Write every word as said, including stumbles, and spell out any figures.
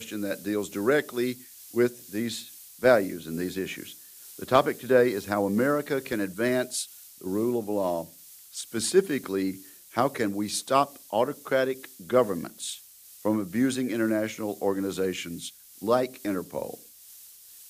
that deals directly with these values and these issues. The topic today is how America can advance the rule of law. Specifically, how can we stop autocratic governments from abusing international organizations like Interpol?